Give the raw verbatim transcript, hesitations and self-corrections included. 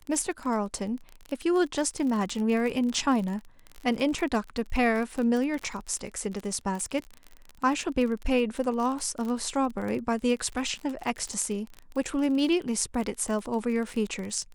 Mister Carlton, if you will just imagine we are in China, and introduct a pair of familiar chopsticks into this basket, I shall be repaid for the loss of a strawberry by the expression of ecstasy which will immediately spread itself over your features.